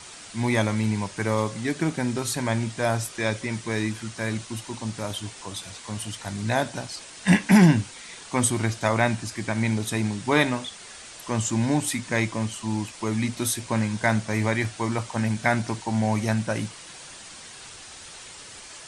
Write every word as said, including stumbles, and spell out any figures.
muy a lo mínimo, pero yo creo que en dos semanitas te da tiempo de disfrutar el Cusco con todas sus cosas, con sus caminatas, con sus restaurantes que también los hay muy buenos, con su música y con sus pueblitos con encanto. Hay varios pueblos con encanto como Ollantaytambo.